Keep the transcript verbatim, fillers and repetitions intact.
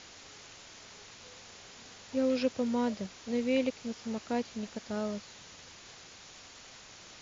Я уже помада, на велике на самокате не каталась.